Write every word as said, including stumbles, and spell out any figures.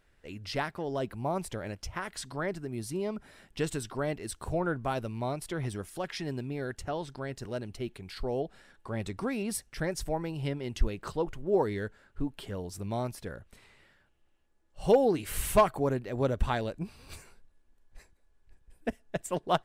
a jackal-like monster, and attacks Grant at the museum. Just as Grant is cornered by the monster, his reflection in the mirror tells Grant to let him take control. Grant agrees, transforming him into a cloaked warrior who kills the monster. Holy fuck, what a, what a pilot. That's a lot.